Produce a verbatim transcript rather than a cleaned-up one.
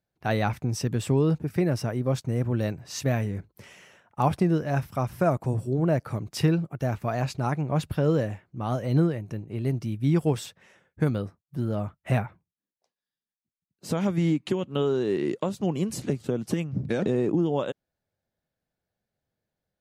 der i aftens episode befinder sig i vores naboland Sverige. Afsnittet er fra før corona kom til, og derfor er snakken også præget af meget andet end den elendige virus. Hør med videre her. Så har vi gjort noget, også nogle intellektuelle ting, ja. øh, udover